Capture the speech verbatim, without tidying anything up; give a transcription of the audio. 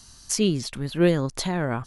seized with real terror.